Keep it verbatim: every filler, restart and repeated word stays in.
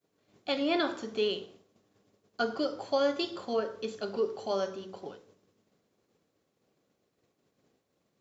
At the end of the day, a good quality code is a good quality code.